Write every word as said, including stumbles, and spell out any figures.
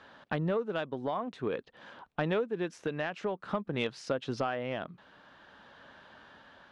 I know that I belong to it. I know that it's the natural company of such as I am.